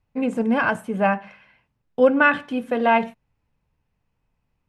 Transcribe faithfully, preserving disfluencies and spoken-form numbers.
irgendwie so, ne, aus dieser Ohnmacht, die vielleicht